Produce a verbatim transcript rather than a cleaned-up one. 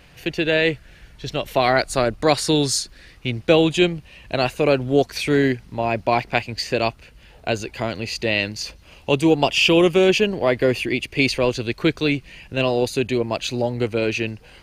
for today, just not far outside Brussels in Belgium, and I thought I'd walk through my bikepacking setup as it currently stands. I'll do a much shorter version where I go through each piece relatively quickly, and then I'll also do a much longer version